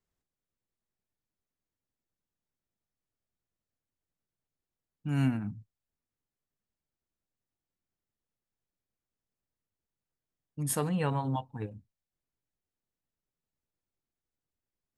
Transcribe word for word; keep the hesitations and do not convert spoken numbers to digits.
Hmm. İnsanın yanılma payı.